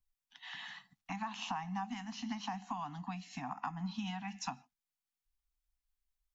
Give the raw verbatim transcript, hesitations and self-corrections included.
Efallai na fydd y llinellau ffôn yn gweithio am yn hir eto.